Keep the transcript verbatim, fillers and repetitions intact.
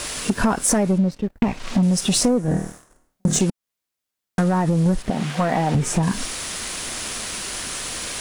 She caught sight of Mister Peck and Mister Saver, and she arriving with them where Abby sat.